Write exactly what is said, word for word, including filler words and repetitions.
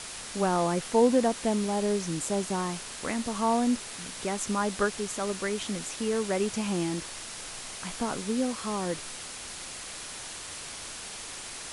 Well, I folded up them letters and says I, Grandpa Holland, I guess my birthday celebration is here ready to hand. I thought real hard.